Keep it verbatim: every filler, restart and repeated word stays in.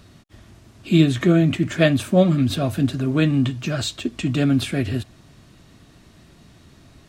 He is going to transform himself into the wind just to demonstrate his